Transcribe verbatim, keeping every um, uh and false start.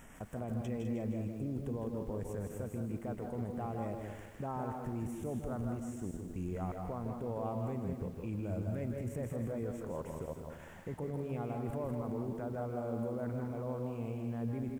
la tragedia di Cutro dopo essere stato indicato come tale da altri sopravvissuti a quanto avvenuto il ventisei febbraio scorso. Economia, la riforma voluta dal governo Meloni è in dirittura